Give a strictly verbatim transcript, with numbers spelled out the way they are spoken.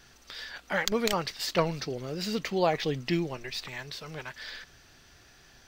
Alright, moving on to the stone tool. Now this is a tool I actually do understand, so I'm going to